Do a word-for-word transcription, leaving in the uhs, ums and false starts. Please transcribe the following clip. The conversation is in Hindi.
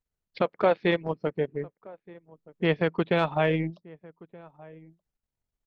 सबका सेम हो सके फिर। सबका सेम हो सके। ऐसे कुछ है हाई। ऐसे कुछ है हाई।